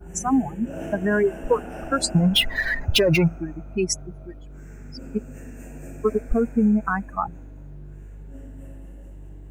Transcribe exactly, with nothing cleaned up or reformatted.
someone, a very important personage, judging by the haste with which was approaching the icon.